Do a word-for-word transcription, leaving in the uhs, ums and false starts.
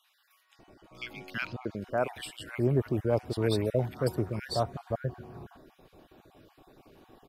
Keeping cattle. Keeping cattle. The industry's actually really well, especially from the Stockton side.